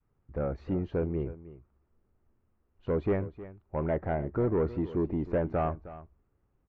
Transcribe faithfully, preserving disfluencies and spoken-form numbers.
的新生命。首先，我们来看哥罗西书第三章